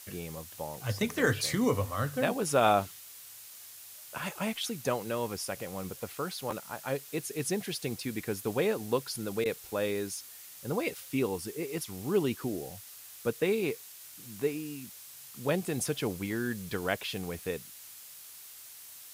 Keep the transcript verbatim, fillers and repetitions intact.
game of Bonk. I think there are two of them, aren't there? That was uh I, I actually don't know of a second one, but the first one, I, I it's it's interesting too because the way it looks and the way it plays and the way it feels, it, it's really cool. But they they went in such a weird direction with it